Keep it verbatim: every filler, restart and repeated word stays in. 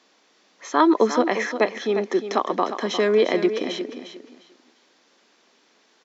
Some also expect him to talk about tertiary education